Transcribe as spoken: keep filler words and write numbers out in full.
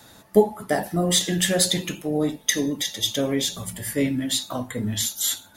Book that most interested the boy told the stories of the famous alchemists.